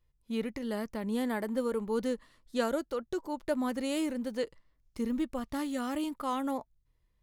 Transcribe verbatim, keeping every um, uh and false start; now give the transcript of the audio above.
இருட்டுல தனியா நடந்து வரும்போது யாரோ தொட்டு கூப்பிட்ட மாதிரியே இருந்தது. திரும்பி பாத்தா யாரையும் காணோம்.